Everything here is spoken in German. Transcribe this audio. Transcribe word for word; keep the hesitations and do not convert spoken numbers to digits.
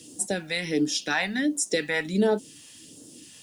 Wilhelm Steinitz, der Berliner